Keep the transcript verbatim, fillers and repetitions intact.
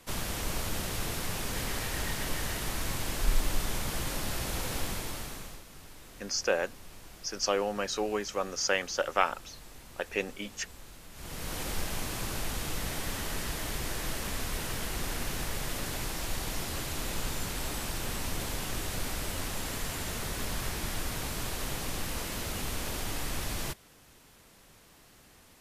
Instead, since I almost always run the same set of apps, I pin each